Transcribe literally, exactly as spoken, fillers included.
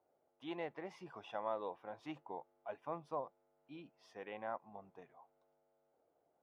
Tiene tres hijos llamados Francisco, Alfonso y Serena Montero.